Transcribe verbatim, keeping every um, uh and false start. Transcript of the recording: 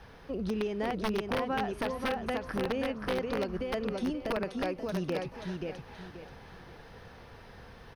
Елена Великова сарсарда кыры тулагыттан кийин куаракка киирер.